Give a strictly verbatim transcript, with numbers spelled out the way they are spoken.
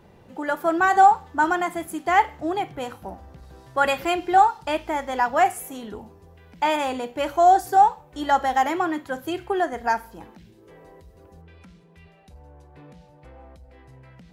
círculo formado vamos a necesitar un espejo. Por ejemplo, este es de la web Silu. Es el espejo oso y lo pegaremos a nuestro círculo de raffia.